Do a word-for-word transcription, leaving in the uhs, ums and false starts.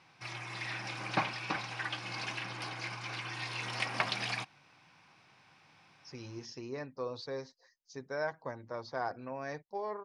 Sí, sí, entonces, si te das cuenta, o sea, no es por